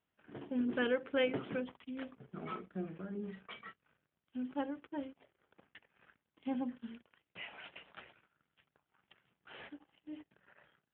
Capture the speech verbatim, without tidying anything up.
In a better place for us to use. No, better place. In a better place. In a better place.